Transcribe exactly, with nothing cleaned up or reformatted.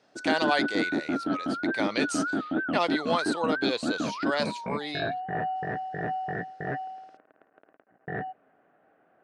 It's kinda like Gayday is what it's become. It's you know, if you want sort of just a stress-free